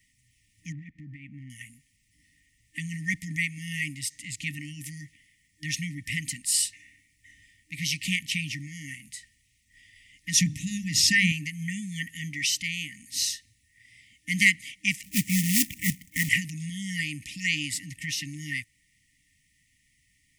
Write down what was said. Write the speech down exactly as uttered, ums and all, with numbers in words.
a reprobate mind. And when a reprobate mind is, is given over, there's no repentance because you can't change your mind. And so Paul is saying that no one understands. And that if, if you look at, at how the mind plays in the Christian life,